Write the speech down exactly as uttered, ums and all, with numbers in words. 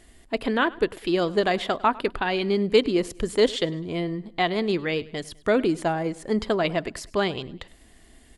I cannot but feel that I shall occupy an invidious position in, at any rate, Miss Brodie's eyes, until I have explained.